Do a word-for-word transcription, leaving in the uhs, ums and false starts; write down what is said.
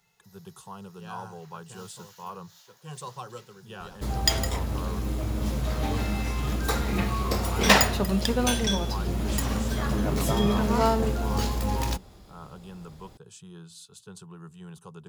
The Decline of the yeah, Novel by Joseph Bottom. Terrence Hall probably wrote the review. Yeah. yeah. 저분 퇴근하신 것 같아요. 감사합니다. Uh, again, the book that she is ostensibly reviewing is called The